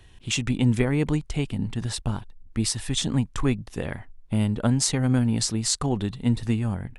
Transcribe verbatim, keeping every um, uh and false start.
he should be invariably taken to the spot, be sufficiently twigged there, and unceremoniously scolded into the yard.